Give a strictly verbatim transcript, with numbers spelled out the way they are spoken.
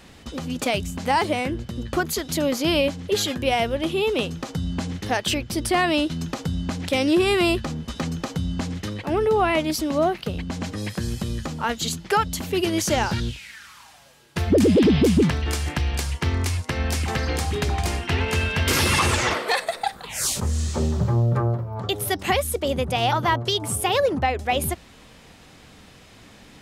If he takes that hand and puts it to his ear, he should be able to hear me. Patrick to Tammy. Can you hear me? I wonder why it isn't working. I've just got to figure this out. It's supposed to be the day of our big sailing boat race.